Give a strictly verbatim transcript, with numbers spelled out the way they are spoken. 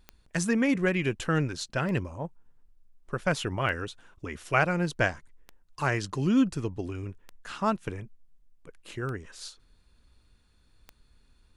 As they made ready to turn this dynamo, Professor Myers lay flat on his back, eyes glued to the balloon, confident but curious.